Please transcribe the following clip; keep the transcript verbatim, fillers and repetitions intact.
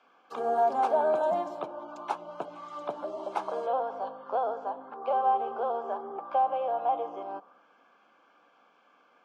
Closer, closer, your body closer, cover your medicine.